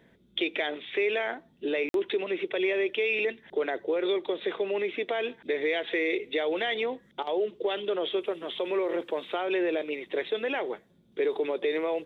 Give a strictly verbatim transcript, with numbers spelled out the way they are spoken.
que cancela la ilustre Municipalidad de Keilen con acuerdo del Consejo Municipal desde hace ya un año, aun cuando nosotros no somos los responsables de la administración del agua. Pero como tenemos un